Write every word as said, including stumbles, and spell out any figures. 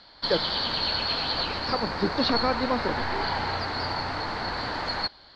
いや、多分ずっとしゃがんでますよね。